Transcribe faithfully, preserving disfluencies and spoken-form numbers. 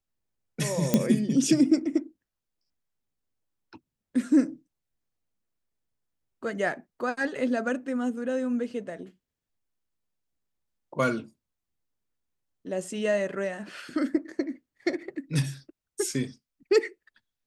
Ay. Cu- Ya, ¿cuál es la parte más dura de un vegetal? ¿Cuál? La silla de ruedas. Sí.